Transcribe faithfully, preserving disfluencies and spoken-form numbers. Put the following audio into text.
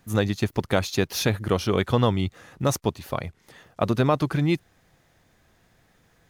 znajdziecie w podcaście Trzech groszy o ekonomii na Spotify. A do tematu krynicy